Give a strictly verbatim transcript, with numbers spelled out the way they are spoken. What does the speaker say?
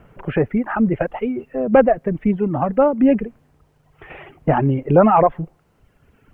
انتوا شايفين حمدي فتحي بدأ تنفيذه النهارده بيجري. يعني اللي انا اعرفه